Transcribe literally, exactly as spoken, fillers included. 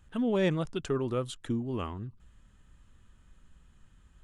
Come away and let the turtle doves coo alone.